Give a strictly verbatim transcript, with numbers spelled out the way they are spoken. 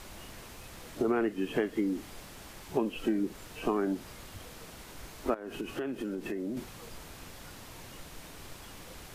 the manager says he wants to sign players to strengthen the team.